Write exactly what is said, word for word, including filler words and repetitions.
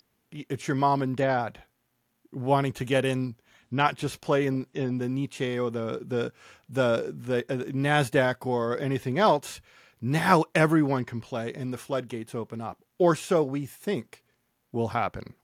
it's your mom and dad wanting to get in, not just play in, in the Nietzsche or the the the the uh, NASDAQ or anything else. Now everyone can play, and the floodgates open up, or so we think will happen.